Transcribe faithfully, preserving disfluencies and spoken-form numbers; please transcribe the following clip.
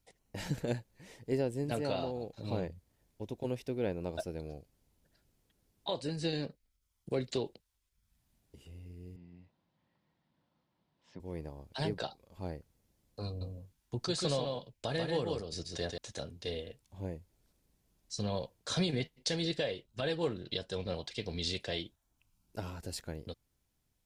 え、じゃあ全然あなんか、の、はい。うん。男の人ぐらいの長さでも。あ、全然、割と、ええ、すごいな。え、あなんか、はい。うん、僕、その、バレーボールをずっとやってたんで、はい。その、髪めっちゃ短い、バレーボールやってる女の子って結構短いああ、確かに。の